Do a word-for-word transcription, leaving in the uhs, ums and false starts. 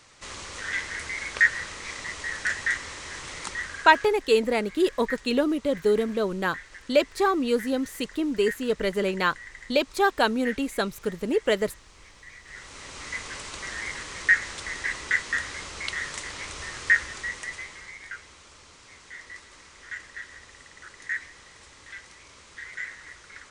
పట్టణ కేంద్రానికి ఒక కిలోమీటర్ దూరంలో ఉన్న లెప్చా మ్యూజియం సిక్కిం దేశీయ ప్రజలైన లెప్చా కమ్యూనిటీ సంస్కృతిని ప్రదర్శిస్తుంది.